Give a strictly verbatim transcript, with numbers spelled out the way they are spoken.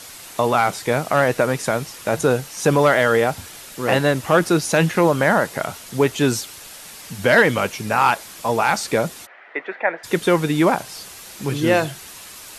Alaska. All right, that makes sense. That's a similar area. Right. And then parts of Central America, which is very much not Alaska. It just kind of skips over the U S, which yeah. is